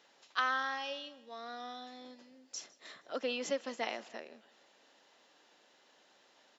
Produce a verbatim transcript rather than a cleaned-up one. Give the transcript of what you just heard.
I want. Okay, you say first, then I'll tell you.